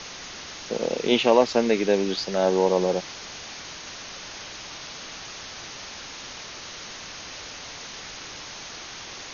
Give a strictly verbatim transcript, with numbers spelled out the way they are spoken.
Ee, İnşallah sen de gidebilirsin abi oralara.